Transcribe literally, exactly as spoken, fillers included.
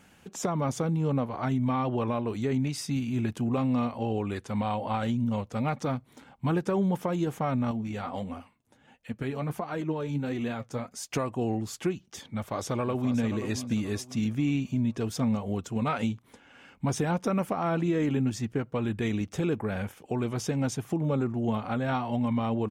Sama sani ona wa ai māua lalo iai nisi i le tūlanga o le tamao a inga o tangata, ma le tau mawhaia whanau i a onga. E pei ona whaailoa ina i le ata Struggle Street, na whaasalalawina i le S B S T V i ni tausanga o tuanai, ma se ata na whaalia i le nusi pepa le Daily Telegraph o le vasenga se fulma le lua a le a onga māua